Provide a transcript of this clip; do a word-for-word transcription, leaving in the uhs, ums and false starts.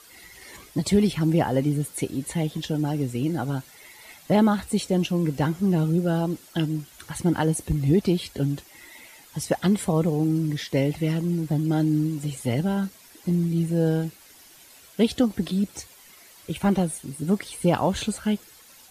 Natürlich haben wir alle dieses C E-Zeichen schon mal gesehen, aber wer macht sich denn schon Gedanken darüber, ähm, was man alles benötigt und was für Anforderungen gestellt werden, wenn man sich selber in diese Richtung begibt? Ich fand das wirklich sehr aufschlussreich.